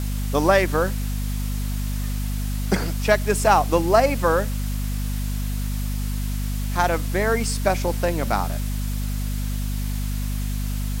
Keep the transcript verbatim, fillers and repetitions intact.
The laver, check this out. The laver had a very special thing about it.